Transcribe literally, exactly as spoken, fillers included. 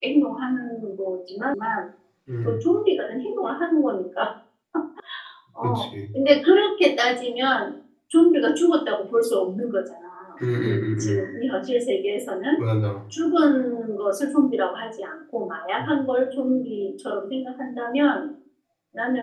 행동하는 거지만 음. 또 좀비가 행동을 하는 거니까. 어, 근데 그렇게 따지면 좀비가 죽었다고 볼 수 없는 거잖아. 음, 음, 음, 지금 이 현실 세계에서는 맞아. 죽은 것을 좀비라고 하지 않고 마약한 걸 좀비처럼 생각한다면 나는